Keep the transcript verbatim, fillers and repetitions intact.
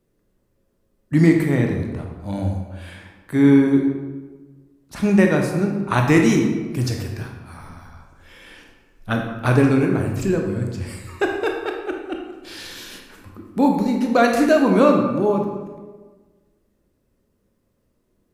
리메이크 해야 되겠다. 어, 그 상대 가수는 아델이 괜찮겠다. 아, 아델 노래를 많이 틀려고요, 이제. 뭐, 이렇게 많이 틀다 보면, 뭐,